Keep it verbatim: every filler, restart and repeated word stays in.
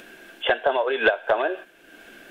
shantama olii lakkaman